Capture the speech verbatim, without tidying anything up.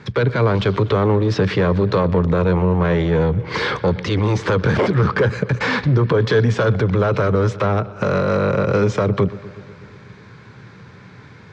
Sper ca la începutul anului să fie avut o abordare mult mai uh, optimistă, pentru că după ce li s-a întâmplat anul ăsta uh, s-ar putea